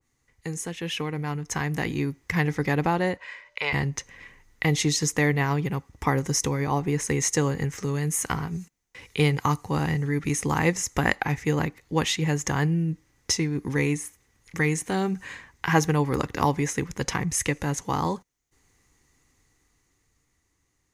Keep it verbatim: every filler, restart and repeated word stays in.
in such a short amount of time that you kind of forget about it. And and she's just there now, you know, part of the story obviously is still an influence um, in Aqua and Ruby's lives, but I feel like what she has done to raise raise them has been overlooked, obviously with the time skip as well.